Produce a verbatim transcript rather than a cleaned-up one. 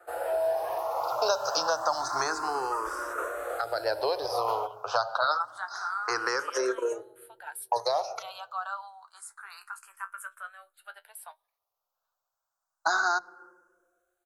Ainda, ainda estão os mesmos avaliadores, o Jacan, Helena e o Fogaça. E aí agora o, esse Creators, quem tá apresentando é o Diva Depressão. Ah,